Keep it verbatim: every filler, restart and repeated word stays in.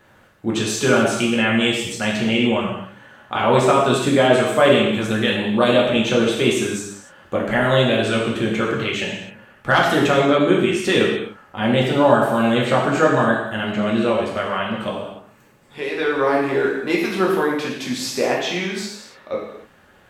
which has stood on Stephen Avenue since nineteen eighty-one. I always thought those two guys were fighting because they're getting right up in each other's faces, but apparently that is open to interpretation. Perhaps they're talking about movies, too. I'm Nathan Rohr, formerly of Shoppers Drug Mart, and I'm joined as always by Ryan McCullough. Hey there, Ryan here. Nathan's referring to two statues. Uh,